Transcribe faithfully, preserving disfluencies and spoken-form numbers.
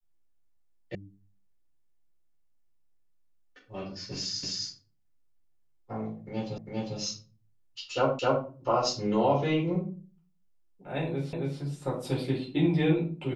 Boah, das ist, ähm, mir das, mir das, ich glaube, glaub, war es Norwegen? Nein, es, es ist tatsächlich Indien.